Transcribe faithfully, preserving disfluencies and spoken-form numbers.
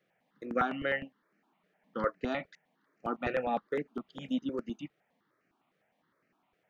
environment dot gate और मैंने वहाँ पे जो की दी थी वो दी थी